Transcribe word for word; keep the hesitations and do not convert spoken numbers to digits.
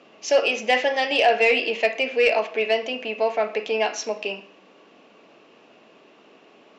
So it's definitely a very effective way of preventing people from picking up smoking.